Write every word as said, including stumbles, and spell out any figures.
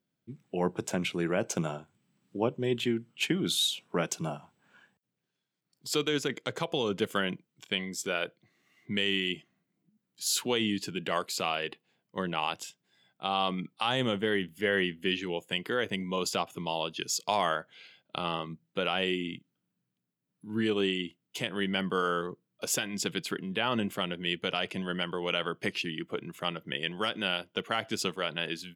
or potentially retina. What made you choose retina? So there's like a couple of different things that may sway you to the dark side or not. Um, I am a very, very visual thinker. I think most ophthalmologists are. Um, but I really can't remember a sentence if it's written down in front of me, but I can remember whatever picture you put in front of me. And retina, the practice of retina is